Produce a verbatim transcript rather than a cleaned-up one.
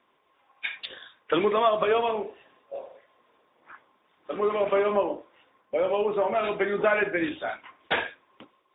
תלמוד אמר ביום ההוא. תלמוד אמר ביום ההוא. ביום ההוא זה אומר בי"ד בניסן.